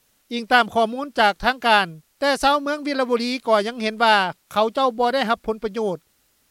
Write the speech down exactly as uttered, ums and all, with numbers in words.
อิงตามข้อมูลจากทางการแต่ชาวเมืองวิรบุรีก็ยังเห็นว่าเขาเจ้าบ่ได้รับผลประโยชน์